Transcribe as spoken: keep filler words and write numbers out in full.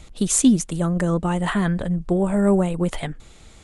He seized the young girl by the hand and bore her away with him.